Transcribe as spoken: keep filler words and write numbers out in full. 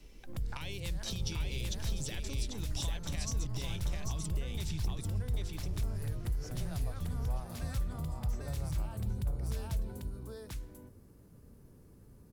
I am T J H. Zach listened to the podcast today. I was wondering if you think I was wondering if you think